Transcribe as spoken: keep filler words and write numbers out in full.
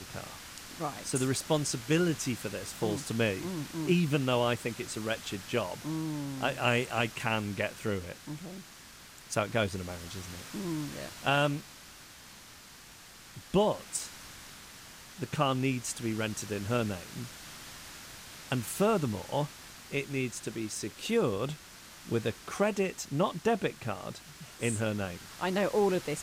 the car. Right. So the responsibility for this falls mm. to me, mm, mm. even though I think it's a wretched job. Mm. I, I, I can get through it. Okay. That's how it goes in a marriage, isn't it? Mm, yeah. Um, but the car needs to be rented in her name. And furthermore, it needs to be secured with a credit, not debit card, in her name. I know all of this